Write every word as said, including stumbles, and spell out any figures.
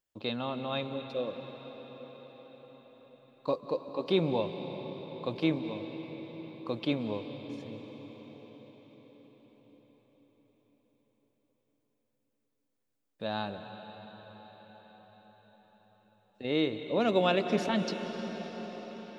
Aunque no, no hay mucho... Co Co Coquimbo. Coquimbo. Coquimbo. Sí. Claro. Sí. Bueno, como Alexis Sánchez.